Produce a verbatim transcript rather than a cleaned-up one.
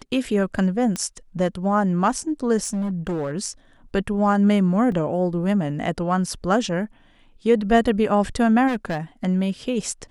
if you're convinced that one mustn't listen indoors, but one may murder old women at one's pleasure, you'd better be off to America and make haste,